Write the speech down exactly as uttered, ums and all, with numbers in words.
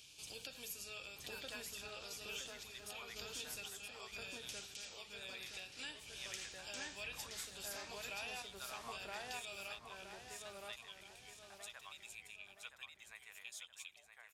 Utakmica za utakmica za završetak utakmice utakmice ove kvalitetne. Borit ćemo se do samog kraja. Do samog kraja.